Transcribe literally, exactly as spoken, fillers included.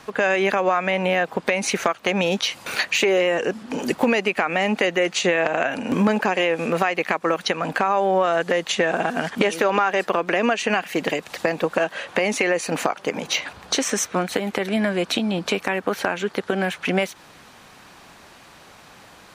Că erau oameni cu pensii foarte mici și cu medicamente, deci mâncare, vai de capul orice mâncau, deci este o mare problemă și n-ar fi drept, pentru că pensiile sunt foarte mici. Ce să spun, să intervină vecinii, cei care pot să ajute până își primesc